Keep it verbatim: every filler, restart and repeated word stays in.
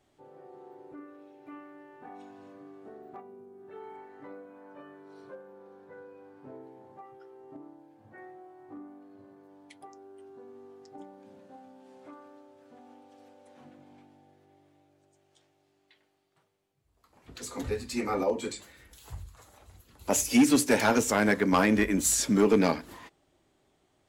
Das komplette Thema lautet, was Jesus, der Herr seiner Gemeinde in Smyrna